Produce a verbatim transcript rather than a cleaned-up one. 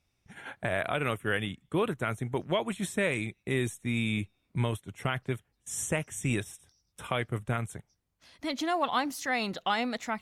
Uh, I don't know if you're any good at dancing, but what would you say is the most attractive, sexiest type of dancing? Now, do you know what? I'm strange. I'm attracted